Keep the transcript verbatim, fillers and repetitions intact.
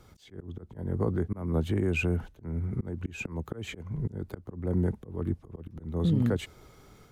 uzdatniania wody. Mam nadzieję, że w tym najbliższym okresie te problemy powoli, powoli będą znikać.